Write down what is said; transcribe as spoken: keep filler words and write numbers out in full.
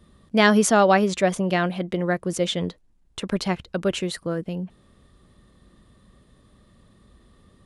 Now he saw why his dressing gown had been requisitioned, to protect a butcher's clothing.